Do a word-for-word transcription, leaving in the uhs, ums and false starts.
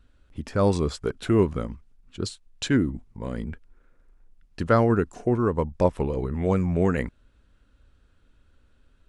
He tells us that two of them, just two, mind, devoured a quarter of a buffalo in one morning.